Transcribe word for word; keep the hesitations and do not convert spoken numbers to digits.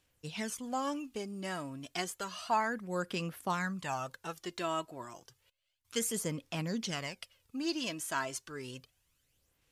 He has long been known as the hard-working farm dog of the dog world. This is an energetic, medium-sized breed.